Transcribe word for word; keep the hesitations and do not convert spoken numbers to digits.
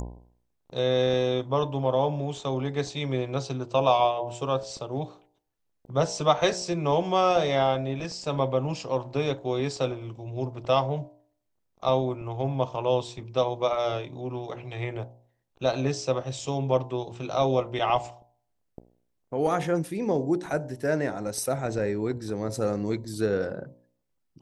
آه، برضو مروان موسى وليجاسي من الناس اللي طالعة بسرعة الصاروخ. بس بحس ان هما يعني لسه ما بنوش ارضية كويسة للجمهور بتاعهم، او ان هما خلاص يبدأوا بقى يقولوا احنا هنا. لا، لسه بحسهم برضو في الاول بيعافروا. هو عشان في موجود حد تاني على الساحة زي ويجز مثلا. ويجز